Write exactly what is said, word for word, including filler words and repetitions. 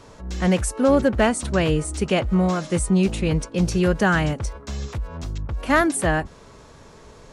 and explore the best ways to get more of this nutrient into your diet. Cancer.